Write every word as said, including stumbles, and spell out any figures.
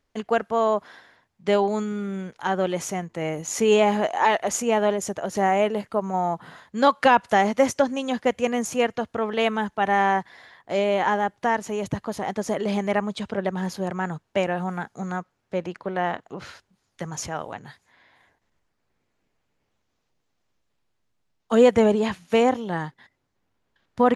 el cuerpo de un adolescente. Sí, es, a- sí, adolescente. O sea, él es como, no capta, es de estos niños que tienen ciertos problemas para eh, adaptarse y estas cosas. Entonces le genera muchos problemas a sus hermanos, pero es una, una película uf, demasiado buena. Oye, deberías verla.